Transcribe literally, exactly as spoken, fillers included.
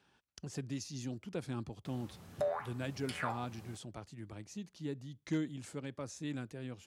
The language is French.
cette décision tout à fait importante de Nigel Farage et de son parti du Brexit, qui a dit qu'il ferait passer l'intérieur